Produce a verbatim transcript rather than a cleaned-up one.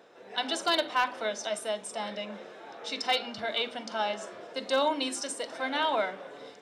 "I'm just going to pack first," I said, standing. She tightened her apron ties. "The dough needs to sit for an hour."